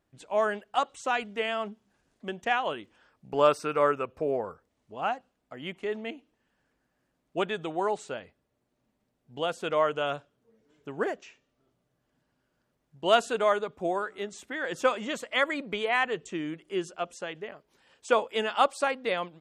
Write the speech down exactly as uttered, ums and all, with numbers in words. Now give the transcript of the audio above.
are an upside down mentality. Blessed are the poor. What? Are you kidding me? What did the world say? Blessed are the, the rich. Blessed are the poor in spirit. So just every beatitude is upside down. So in an upside down